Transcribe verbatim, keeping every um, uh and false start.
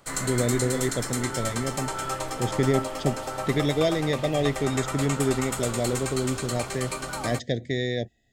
जो वैलिड होगा वही पर्सन की कराएंगे अपन। तो उसके लिए सब टिकट लगवा लेंगे अपन और एक लिस्ट भी उनको दे देंगे क्लब वालों को, तो वो भी हिसाब से मैच करके